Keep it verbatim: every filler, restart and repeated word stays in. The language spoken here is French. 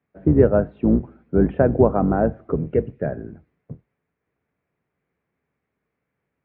La fédération veulent Chaguaramas comme capitale.